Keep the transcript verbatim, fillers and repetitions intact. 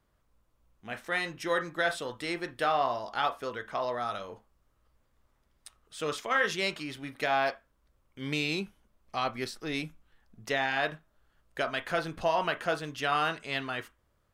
My friend Jordan Gressel, David Dahl, outfielder, Colorado. So as far as Yankees, we've got me, obviously, Dad, got my cousin Paul, my cousin John, and my